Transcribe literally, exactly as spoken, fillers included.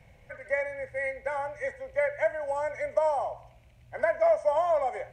To get anything done is to get everyone involved. And that goes for all of you.